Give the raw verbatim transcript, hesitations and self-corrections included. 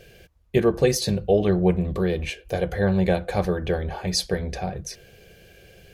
It replaced an older wooden bridge that apparently got covered during high spring tides.